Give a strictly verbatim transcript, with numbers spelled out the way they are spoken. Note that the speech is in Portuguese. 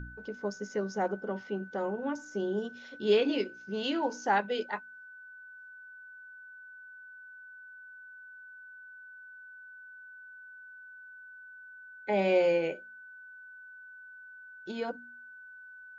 que fosse ser usado para um fim tão assim. E ele viu, sabe? a- é, e eu